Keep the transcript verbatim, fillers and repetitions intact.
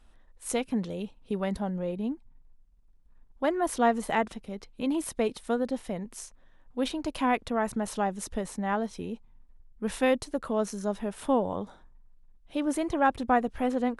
Secondly, he went on reading, when Maslova's advocate, in his speech for the defence, wishing to characterize Maslova's personality, referred to the causes of her fall, he was interrupted by the President